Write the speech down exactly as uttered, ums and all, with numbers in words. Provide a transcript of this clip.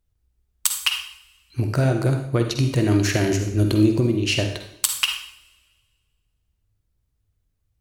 mukaaga wakigaita na mushanju notunga ikumi n'ishatu.